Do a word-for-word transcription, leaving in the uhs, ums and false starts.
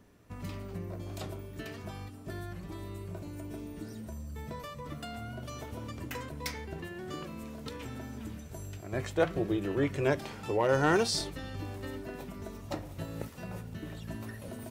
Our next step will be to reconnect the wire harness.